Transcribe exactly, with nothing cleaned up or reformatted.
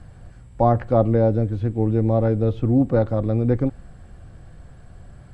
पाठ कर लिया जां किसी कोल जे महाराज दा स्वरूप है कर लैंदे। लेकिन